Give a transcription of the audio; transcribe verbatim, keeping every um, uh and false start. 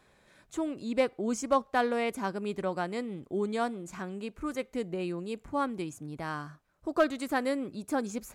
총 이백오십억 달러의 자금이 들어가는 오 년 장기 프로젝트 내용이 포함되어 있습니다. 호컬 주지사는 이천이십삼